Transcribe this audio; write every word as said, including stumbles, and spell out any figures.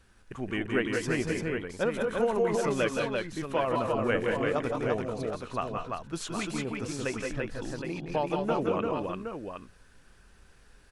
It will be a great saving, and if the corner we select be far enough away from the other corners of the club, the squeaking of the slate pencils need bother no one.